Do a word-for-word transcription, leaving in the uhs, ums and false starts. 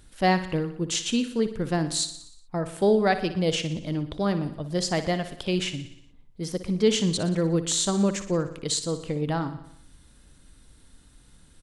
factor which chiefly prevents our full recognition and employment of this identification is the conditions under which so much work is still carried on.